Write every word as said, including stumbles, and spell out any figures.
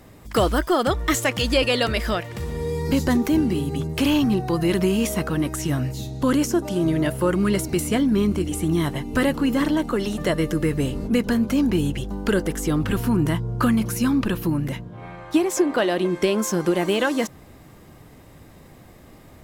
Codo a codo hasta que llegue lo mejor. Bepanthen Baby cree en el poder de esa conexión. Por eso tiene una fórmula especialmente diseñada para cuidar la colita de tu bebé. Bepanthen Baby. Protección profunda, conexión profunda. ¿Quieres un color intenso, duradero y